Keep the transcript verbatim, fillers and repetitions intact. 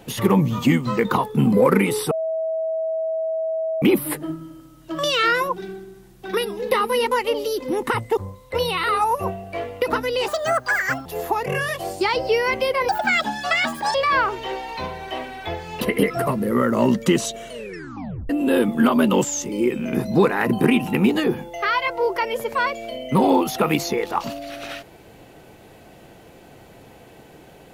Husker om julekatten Morris og Miff? Miau. Men da var jeg bare en liten katt og miau. Du kan vel lese noe annet for oss? Jeg gjør det da. Det kan jeg vel alltids. Men la meg nå se. Hvor er brillene mine? Her er boka, nissefar. Nå skal vi se da.